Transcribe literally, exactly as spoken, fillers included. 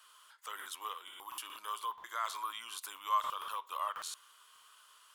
thirty as well. You know, we, you know, there's no big guys and little users thing. We all try to help the artists.